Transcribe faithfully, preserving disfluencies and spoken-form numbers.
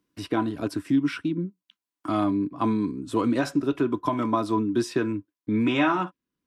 sich gar nicht allzu viel beschrieben. Ähm, am, so im ersten Drittel bekommen wir mal so ein bisschen mehr